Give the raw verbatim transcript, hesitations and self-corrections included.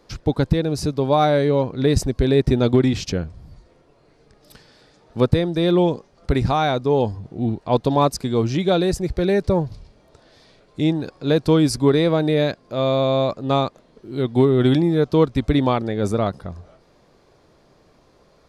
po katerem se dovajajo lesni peleti na gorišče. V tem delu prihaja do avtomatskega vžiga lesnih peletov in le to izgorevanje uh, na gorilni retorti primarnega zraka.